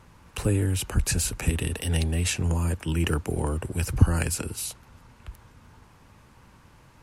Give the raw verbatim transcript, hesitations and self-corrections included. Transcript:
Players participated in a nationwide leaderboard with prizes.